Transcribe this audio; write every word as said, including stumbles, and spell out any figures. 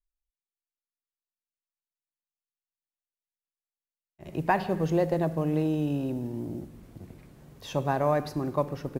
Υπάρχει, όπως λέτε, ένα πολύ σοβαρό επιστημονικό προσωπικό